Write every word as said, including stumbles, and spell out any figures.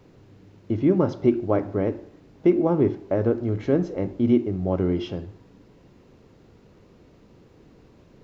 if you must pick white bread pick one with added nutrients and eat it in moderation